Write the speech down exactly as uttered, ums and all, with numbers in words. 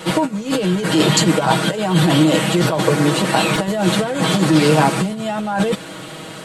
ကိုမြည်ရဲ့မြစ်တွေအထိပါတက်ရောက်နိုင်တဲ့ရွေးကောက်ပွဲမျိုးဖြစ်ပါတယ်။ဒါကြောင့်ကျွန်တော်တို့ပြည်သူတွေကဘယ်နေရာမှာပဲ